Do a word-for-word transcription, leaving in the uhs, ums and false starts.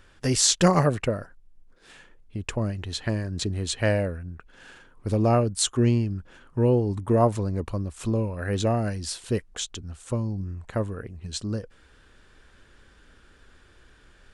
They starved her. He twined his hands in his hair and, with a loud scream, rolled grovelling upon the floor, his eyes fixed and the foam covering his lip.